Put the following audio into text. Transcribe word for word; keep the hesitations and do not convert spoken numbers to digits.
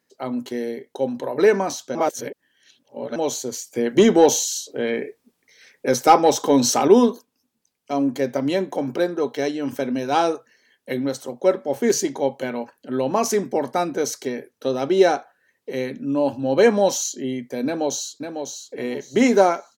aunque con problemas, pero oremos este, vivos, eh, estamos con salud, aunque también comprendo que hay enfermedad en nuestro cuerpo físico, pero lo más importante es que todavía eh, nos movemos y tenemos, tenemos eh, vida